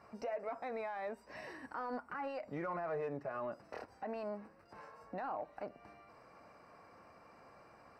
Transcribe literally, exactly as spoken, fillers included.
dead behind the eyes. Um, I... You don't have a hidden talent? I mean, no. I,